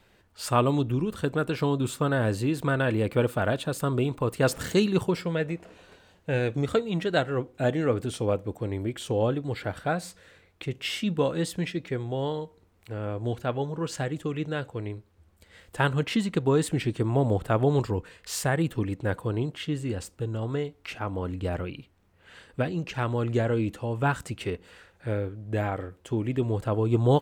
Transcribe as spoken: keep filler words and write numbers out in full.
سلام و درود خدمت شما دوستان عزیز. من علی اکبر فرج هستم. به این پادکست خیلی خوش اومدید. میخوایم اینجا در این رابطه صحبت بکنیم. یک سوالی مشخص که چی باعث میشه که ما محتوامون رو سریع تولید نکنیم. تنها چیزی که باعث میشه که ما محتوامون رو سریع تولید نکنیم چیزی است به نام کمالگرایی. و این کمالگرایی تا وقتی که در تولید محتوای ما